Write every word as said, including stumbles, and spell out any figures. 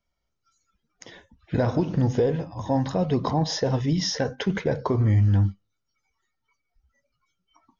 La route nouvelle rendra de grands services à toute la commune.